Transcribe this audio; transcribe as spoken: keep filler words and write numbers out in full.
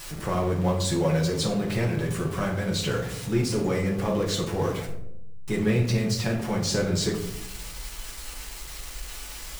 Prawit Wongsuwon as its only candidate for Prime Minister, leads the way in public support. It maintains ten point seven six